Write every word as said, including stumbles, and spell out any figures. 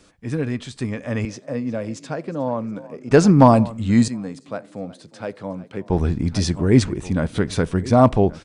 Isn't it interesting? And he's, you know, he's taken on, he doesn't mind using these platforms to take on people that he disagrees with. You know, for, so for example,